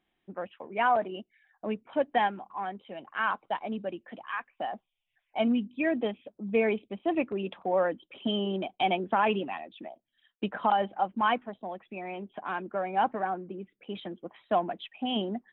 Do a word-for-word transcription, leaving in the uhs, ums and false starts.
virtual reality, and we put them onto an app that anybody could access. And we geared this very specifically towards pain and anxiety management because of my personal experience um, growing up around these patients with so much pain.